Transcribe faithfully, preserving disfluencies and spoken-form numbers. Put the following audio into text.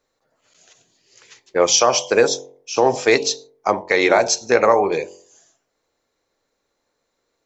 Els sostres són fets amb cairats de roure.